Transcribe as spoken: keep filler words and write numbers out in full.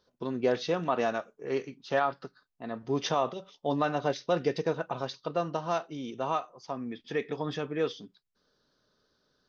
Bunun gerçeği mi var yani? E, şey artık yani bu çağda online arkadaşlıklar gerçek arkadaşlıklardan daha iyi, daha samimi, sürekli konuşabiliyorsun.